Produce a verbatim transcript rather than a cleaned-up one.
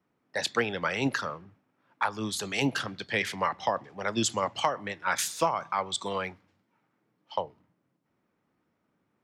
that's bringing in my income, I lose them income to pay for my apartment. When I lose my apartment, I thought I was going home.